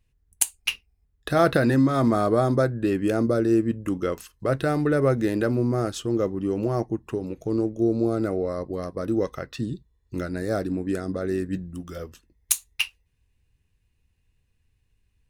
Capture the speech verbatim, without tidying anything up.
Taata ne maama abambadde ebyambalo ebiddugavu batambula bagenda mu maaso nga buli omu akutte omukono gw'omwana waabwe abali wakati nga naye ali mu byambalo ebiddugavu.